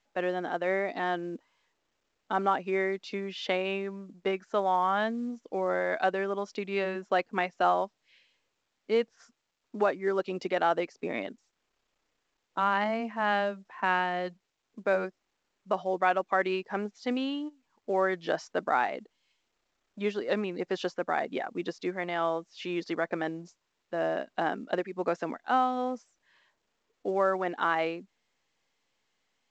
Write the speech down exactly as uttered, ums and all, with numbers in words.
better than the other. And I'm not here to shame big salons or other little studios like myself. It's what you're looking to get out of the experience. I have had both the whole bridal party comes to me or just the bride. Usually, I mean, if it's just the bride, yeah, we just do her nails. She usually recommends the um, other people go somewhere else. Or when I